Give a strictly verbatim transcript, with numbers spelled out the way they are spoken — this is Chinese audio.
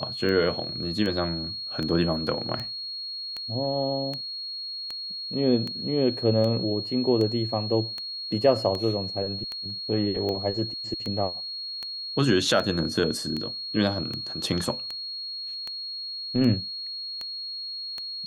啊，就越红，你基本上很多地方都有卖。哦，因为因为可能我经过的地方都比较少这种餐厅，所以我还是第一次听到。我觉得夏天很适合吃这种，因为它很很清爽。嗯，